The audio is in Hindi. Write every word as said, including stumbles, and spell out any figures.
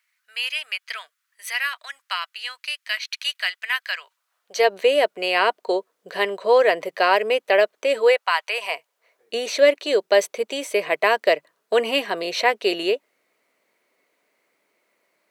मेरे मित्रों, जरा उन पापियों के कष्ट की कल्पना करो, जब वे अपने आप को घनघोर अंधकार में तड़पते हुए पाते हैं, ईश्वर की उपस्थिति से हटाकर उन्हें हमेशा के लिए